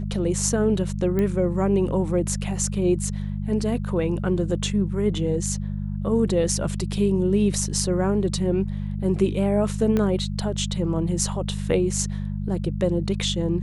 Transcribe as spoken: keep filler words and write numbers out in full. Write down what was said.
echoey sound of the river running over its cascades and echoing under the two bridges. Odors of decaying leaves surrounded him, and the air of the night touched him on his hot face like a benediction.